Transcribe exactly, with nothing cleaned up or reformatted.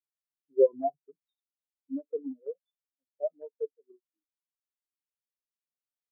zoomòrfics no són numerós està molt poc evolucionat.